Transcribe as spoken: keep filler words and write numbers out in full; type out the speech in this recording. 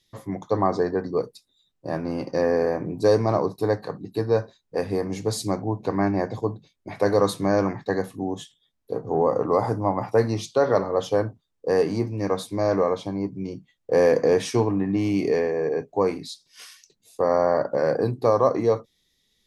في مجتمع زي ده دلوقتي. يعني آه، زي ما انا قلت لك قبل كده، آه، هي مش بس مجهود، كمان هي هتاخد، محتاجة راس مال ومحتاجة فلوس. طيب هو الواحد ما محتاج يشتغل علشان آه، يبني راس مال، وعلشان يبني آه، آه، شغل ليه آه، كويس. فأنت رأيك